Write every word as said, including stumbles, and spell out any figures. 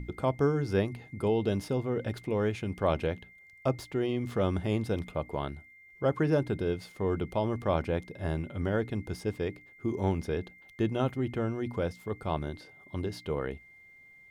The copper, zinc, gold and silver exploration project upstream from Haines and Klukwan. Representatives for the Palmer Project and American Pacific, who owns it, did not return requests for comment on this story.